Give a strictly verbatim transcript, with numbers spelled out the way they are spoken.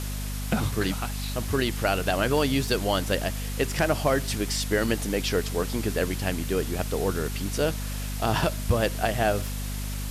I'm oh, pretty gosh. I'm pretty proud of that one. I've only used it once. I, I, it's kind of hard to experiment to make sure it's working because every time you do it, you have to order a pizza. Uh, but I have